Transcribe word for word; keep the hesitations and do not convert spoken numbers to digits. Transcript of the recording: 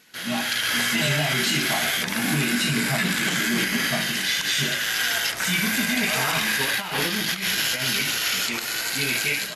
另外，现在的计划我们会尽快的就是为计划进行实施。起步至今的时候，说大楼的路基是将延迟维修，因为牵扯到